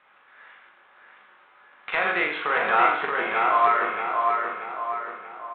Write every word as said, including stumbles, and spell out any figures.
Candidates for endoscopy are